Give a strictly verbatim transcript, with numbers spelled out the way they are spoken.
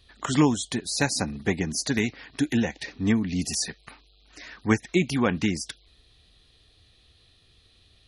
closed session begins today to elect new leadership. With eighty-one days